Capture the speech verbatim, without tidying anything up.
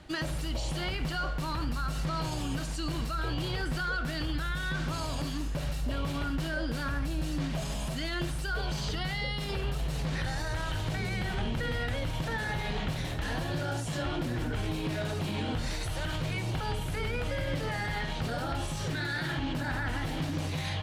Message saved up on my phone. The souvenirs are in my home. No underlying sense of shame. I feel very fine. I lost a memory of you. Some people say that I've lost my mind.